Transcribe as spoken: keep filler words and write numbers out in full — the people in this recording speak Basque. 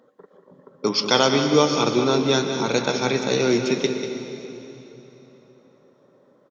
Euskara Bildua jardunaldian arreta jarri zaio hitzetik.